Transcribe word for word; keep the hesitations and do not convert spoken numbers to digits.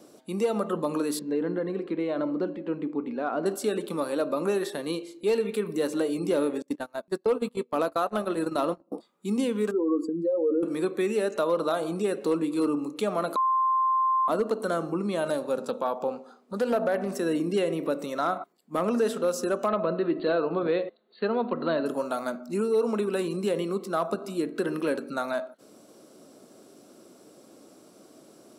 India மற்றும் பங்களாதேஷ் இந்த இரண்டு அணிகளுக்கு இடையேயான முதல் டி டுவெண்டி போட்டியில அதிர்ச்சி அளிக்கும் வகையில பங்களாதேஷ் அணி ஏழு விக்கெட் வித்தியாசத்துல இந்தியாவை வீழ்த்திட்டாங்க. இந்த தோல்விக்கு பல காரணங்கள் இருந்தாலும் இந்திய வீரர் ஒரு செஞ்ச ஒரு மிகப்பெரிய தவறு தான் இந்திய தோல்விக்கு ஒரு முக்கியமான. அது பத்தின முழுமையான விவரத்தை பார்ப்போம். முதல்ல பேட்டிங் செய்த இந்திய அணி பாத்தீங்கன்னா பங்களாதேஷோட சிறப்பான பந்து வீச்சை ரொம்பவே சிரமப்பட்டு தான் எதிர்கொண்டாங்க. இருபது ஓவர் முடிவுல இந்திய அணி நூத்தி நாற்பத்தி எட்டு ரன்கள் எடுத்திருந்தாங்க.